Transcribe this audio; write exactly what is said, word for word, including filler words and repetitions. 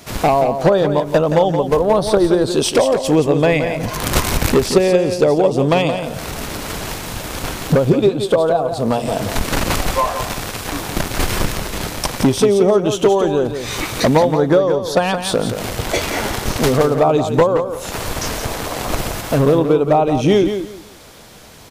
I'll pray in a moment, but I want to say this. It starts with a man. It says there was a man, but he didn't start out as a man. You see, we heard the story a moment ago of Samson. We heard about his birth and a little bit about his youth.